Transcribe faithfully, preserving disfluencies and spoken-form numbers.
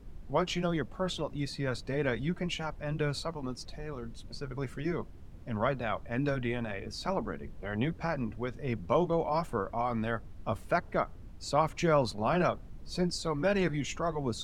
Once you know your personal E C S data, you can shop Endo supplements tailored specifically for you. And right now, EndoDNA is celebrating their new patent with a BOGO offer on their Effecta soft gels lineup. Since so many of you struggle with